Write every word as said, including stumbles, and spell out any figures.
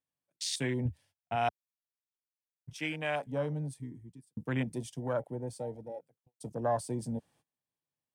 soon. Uh, Gina Yeomans, who, who did some brilliant digital work with us over the, the course of the last season,